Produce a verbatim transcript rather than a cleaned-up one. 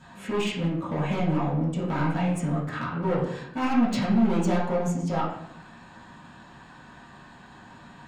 Freshman Cohen 哈，我们就把它翻译成为卡洛。那他们成立了一家公司叫